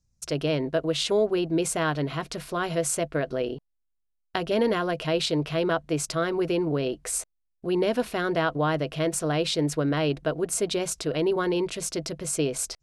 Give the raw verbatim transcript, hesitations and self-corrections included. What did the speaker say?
again but were sure we'd miss out and have to fly her separately. Again an allocation came up, this time within weeks. We never found out why the cancellations were made but would suggest to anyone interested to persist.